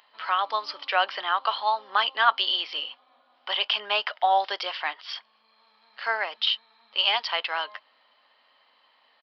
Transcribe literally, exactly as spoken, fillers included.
Problems with drugs and alcohol might not be easy, but it can make all the difference. Courage, the anti-drug.